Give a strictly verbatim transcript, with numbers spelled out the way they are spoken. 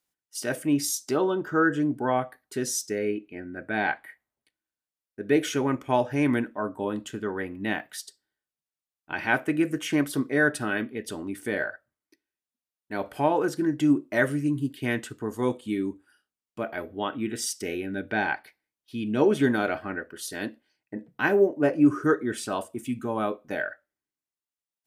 Stephanie still encouraging Brock to stay in the back. The Big Show and Paul Heyman are going to the ring next. I have to give the champ some airtime, it's only fair. Now, Paul is going to do everything he can to provoke you, but I want you to stay in the back. He knows you're not one hundred percent, and I won't let you hurt yourself if you go out there.